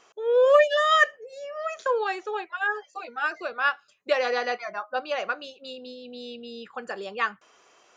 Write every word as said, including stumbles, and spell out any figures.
อุ๊ย เลิศ อุ๊ย สวย สวยมาก สวยมาก สวยมาก เดี๋ยว ๆ ๆ ๆ ๆ แล้วมีอะไรบ้าง มี มี มี มี มีคนจัดเลี้ยงยัง?